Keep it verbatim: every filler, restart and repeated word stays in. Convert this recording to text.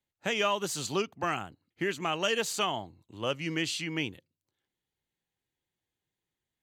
Hey, y'all, this is Luke Bryan. Here's my latest song, Love You, Miss You, Mean It.